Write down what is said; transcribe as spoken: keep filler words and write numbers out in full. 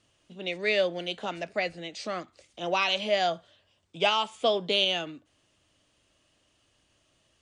keeping it real when it comes to President Trump. And why the hell y'all so damn